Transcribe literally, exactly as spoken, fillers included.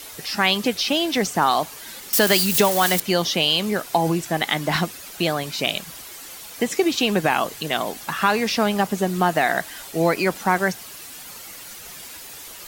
trying to change yourself so that you don't want to feel shame, you're always going to end up feeling shame. This could be shame about, you know, how you're showing up as a mother or your progress